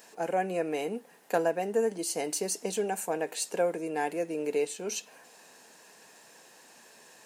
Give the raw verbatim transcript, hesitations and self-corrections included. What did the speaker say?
erròniament, que la venda de llicències és una font extraordinària d'ingressos